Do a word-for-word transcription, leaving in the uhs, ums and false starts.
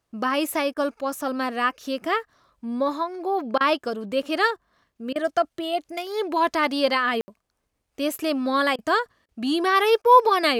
Bicycle पसलमा राखिएका महँगो बाइकहरू देखेर मेरो त पेट नै बटारिएर आयो। त्यसले मलाई त बिमारै पो बनायो।